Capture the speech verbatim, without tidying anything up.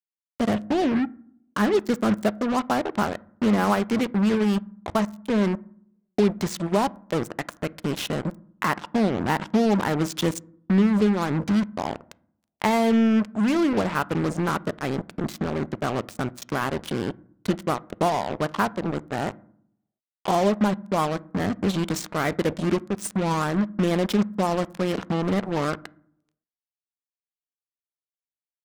But at home, I was just on Steppenwolf Fire Department. You know, I didn't really question or disrupt those expectations at home. At home, I was just moving on default. And really what happened was not that I intentionally developed some strategy to drop the ball. What happened was that all of my flawlessness, as you described it, a beautiful swan, managing flawlessly at home and at work,